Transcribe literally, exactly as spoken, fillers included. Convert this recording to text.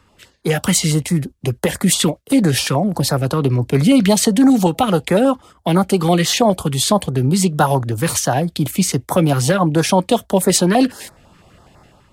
Et après ses études de percussion et de chant au Conservatoire de Montpellier, eh bien c'est de nouveau par le chœur, en intégrant les chantres du Centre de musique baroque de Versailles, qu'il fit ses premières armes de chanteur professionnel.